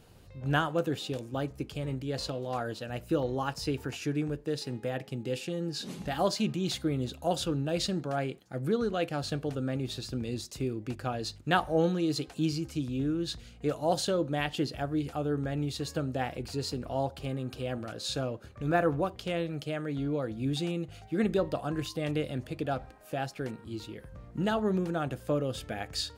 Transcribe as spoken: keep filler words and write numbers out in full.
not weather sealed like the Canon D S L Rs, and I feel a lot safer shooting with this in bad conditions. The L C D screen is also nice and bright. I really like how simple the menu system is too, because not only is it easy to use, it also matches every other menu system that exists in all Canon cameras. So no matter what Canon camera you are using, you're going to be able to understand it and pick it up faster and easier. Now we're moving on to photo specs.